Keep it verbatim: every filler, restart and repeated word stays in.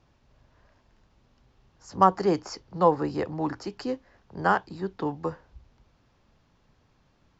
смотреть новые мультики на ютуб